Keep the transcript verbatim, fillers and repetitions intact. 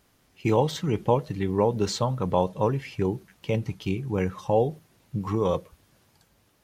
He also reportedly wrote the song about Olive Hill, Kentucky where Hall grew up.